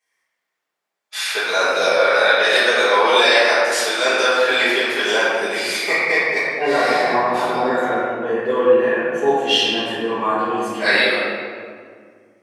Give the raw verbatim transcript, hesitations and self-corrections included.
فنلندا، انا غالبا لما بقول لاي حد فنلندا بيقول لي فين فنلندا دي؟ لا لا، هي معروفة معروفة بالدول فوق في الشمال، في اللي هم دول الاسكندنافية. ايوه.